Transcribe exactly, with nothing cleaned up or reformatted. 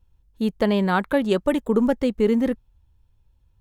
இத்தனை நாட்கள் எப்படி குடும்பத்தை பிரிந்திருக்க